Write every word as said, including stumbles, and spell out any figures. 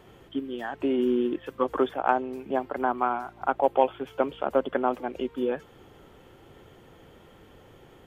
gini ya, di sebuah perusahaan yang bernama Aquapol Systems atau dikenal dengan A B S.